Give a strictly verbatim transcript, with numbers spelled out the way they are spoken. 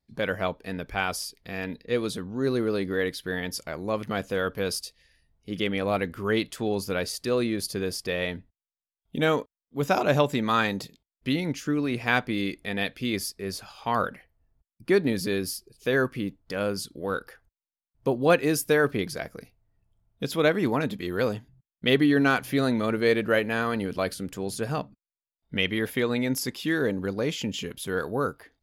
BetterHelp in the past, and it was a really, really great experience. I loved my therapist. He gave me a lot of great tools that I still use to this day. You know, without a healthy mind, being truly happy and at peace is hard. The good news is therapy does work. But what is therapy exactly? It's whatever you want it to be, really. Maybe you're not feeling motivated right now and you would like some tools to help. Maybe you're feeling insecure in relationships or at work.